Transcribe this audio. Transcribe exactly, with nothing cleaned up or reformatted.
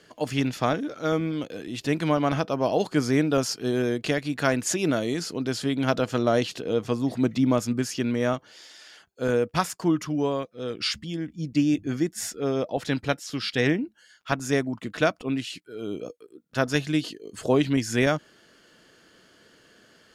Auf jeden Fall. Ähm, ich denke mal, man hat aber auch gesehen, dass äh, Kerki kein Zehner ist und deswegen hat er vielleicht äh, versucht, mit Dimas ein bisschen mehr äh, Passkultur, äh, Spielidee, Witz äh, auf den Platz zu stellen. Hat sehr gut geklappt und ich äh, tatsächlich freue ich mich sehr,